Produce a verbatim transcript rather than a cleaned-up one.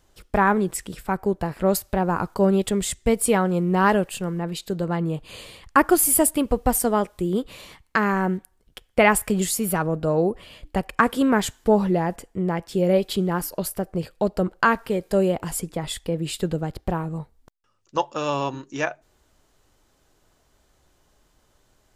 v právnických fakultách rozpráva ako o niečom špeciálne náročnom na vyštudovanie. Ako si sa s tým popasoval ty a teraz, keď už si za vodou, tak aký máš pohľad na tie reči nás ostatných o tom, aké to je asi ťažké vyštudovať právo? No, um, ja...